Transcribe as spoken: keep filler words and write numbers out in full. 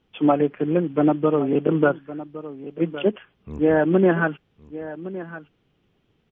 ሶማሌ ክልል በነበረው የድንበር በነበረው የድንበር የምን ያህል የምን ያህል